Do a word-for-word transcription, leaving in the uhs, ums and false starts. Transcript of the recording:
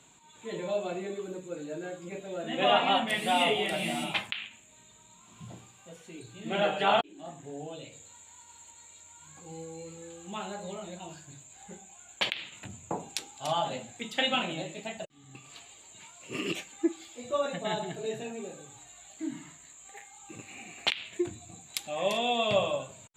खेलवा वाली भी बंदे भूल जाना कि तो वाली मेरा हाथ है अस्सी मेरा चार अब बोल है गोल मारना गोल नहीं खाओ हां बे पिछड़ी बन गई है पिछड़ एक और बात प्रेशर नहीं कर ओ